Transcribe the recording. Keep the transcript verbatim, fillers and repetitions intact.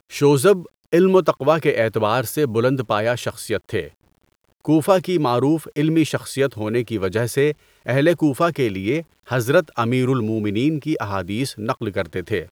شوذب علم و تقویٰ کے اعتبار سے بلند پایہ شخصیت تھے۔ کوفہ کی معروف علمی شخصیت ہونے کی وجہ سے اہل کوفہ کے لیے حضرت امیر المومنین کی احادیث نقل کرتے تھے۔